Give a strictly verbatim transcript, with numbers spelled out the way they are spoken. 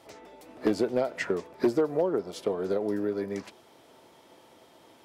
Is it not true? Is there more to the story that we really need to